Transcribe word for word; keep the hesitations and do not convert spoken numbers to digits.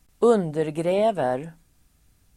undergräver